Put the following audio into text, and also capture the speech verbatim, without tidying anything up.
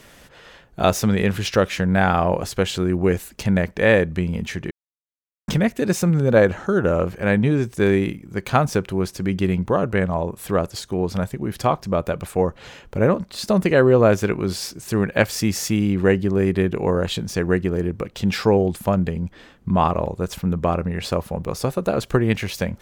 uh, some of the infrastructure now, especially with ConnectEd being introduced. ConnectEd is something that I had heard of, and I knew that the, the concept was to be getting broadband all throughout the schools, and I think we've talked about that before, but I don't just don't think I realized that it was through an F C C regulated, or I shouldn't say regulated, but controlled funding model that's from the bottom of your cell phone bill. So I thought that was pretty interesting.